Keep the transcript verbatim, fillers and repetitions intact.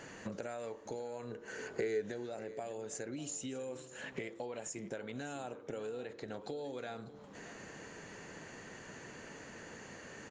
encontrado con eh, deudas de pagos de servicios, eh, obras sin terminar, proveedores que no cobran.